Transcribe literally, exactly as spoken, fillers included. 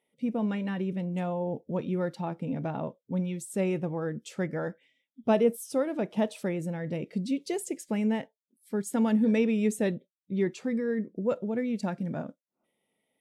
people might not even know what you are talking about when you say the word trigger, but it's sort of a catchphrase in our day. Could you just explain that for someone who maybe you said you're triggered? What, what are you talking about?